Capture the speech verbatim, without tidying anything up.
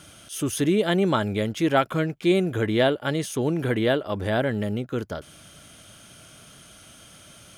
सुसरी आनी मानग्यांची राखण केन घडियाल आनी सोन घडियाल अभयारण्यांनी करतात.